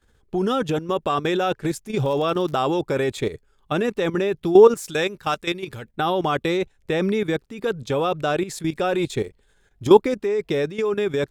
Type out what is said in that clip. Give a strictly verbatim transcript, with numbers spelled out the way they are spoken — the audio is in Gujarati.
પુનઃજન્મ પામેલા ખ્રિસ્તી હોવાનો દાવો કરે છે અને તેમણે તુઓલ સ્લેંગ ખાતેની ઘટનાઓ માટે તેમની વ્યક્તિગત જવાબદારી સ્વીકારી છે, જો કે તે કેદીઓને વ્યક્તિગત